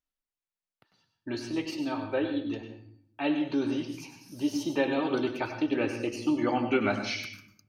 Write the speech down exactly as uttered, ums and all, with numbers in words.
Le sélectionneur Vahid Halilhodžić décide alors de l'écarter de la sélection durant deux matchs.